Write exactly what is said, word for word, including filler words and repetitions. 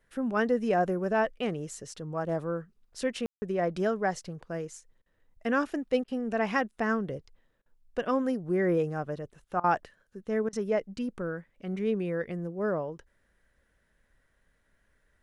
from one to the other without any system whatever, searching for the ideal resting place, and often thinking that I had found it, but only wearying of it at the thought that there was a yet deeper and dreamier in the world.